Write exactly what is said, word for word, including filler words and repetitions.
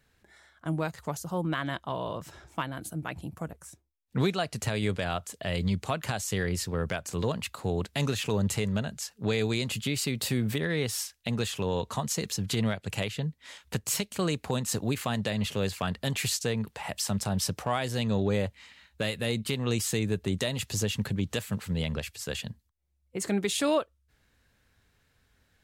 and work across a whole manner of finance and banking products. We'd like to tell you about a new podcast series we're about to launch called English Law in ten minutes, where we introduce you to various English law concepts of general application, particularly points that we find Danish lawyers find interesting, perhaps sometimes surprising, or where they, they generally see that the Danish position could be different from the English position. It's going to be short,